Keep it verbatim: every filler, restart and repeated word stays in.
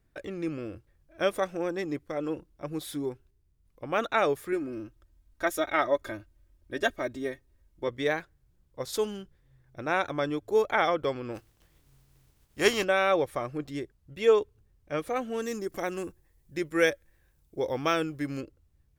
nnim ɛmfa ho ne nipa no ahosuo. Ɔman a ofiri mu, kasa a ɔka, n'agyapadeɛ, bɔbea, ɔsom anaa amanyɔkuo a ɔdɔm no. Yɛn nyinaa wɔfa ahodie. Bio, ɛmfa ho ne nipa no dibrɛ wɔ ɔman bi mu.